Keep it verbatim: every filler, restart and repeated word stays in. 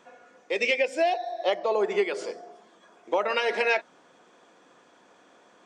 এদিকে গেছে, একদল ওইদিকে গেছে। ঘটনা এখানে